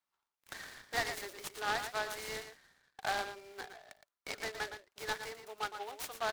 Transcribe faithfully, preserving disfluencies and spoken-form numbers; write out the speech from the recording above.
Ja, die sind nicht gleich, weil sie, ähm, wenn man, je nachdem, wo man wohnt zum Beispiel,